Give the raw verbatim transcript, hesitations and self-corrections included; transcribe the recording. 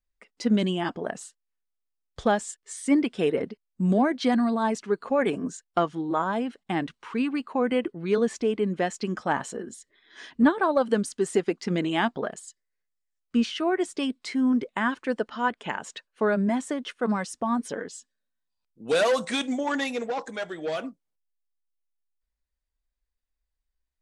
to Minneapolis, plus syndicated, more generalized recordings of live and pre-recorded real estate investing classes, not all of them specific to Minneapolis. Be sure to stay tuned after the podcast for a message from our sponsors. Well, good morning and welcome, everyone.